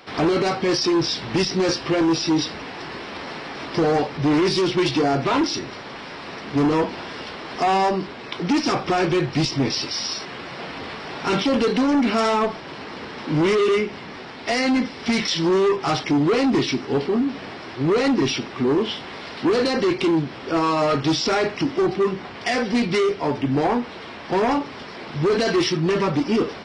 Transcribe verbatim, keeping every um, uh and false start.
another person's business premises for the reasons which they are advancing. You know, um, these are private businesses, and so they don't have really any fixed rule as to when they should open, when they should close, whether they can uh, decide to open every day of the month, or whether they should never be ill.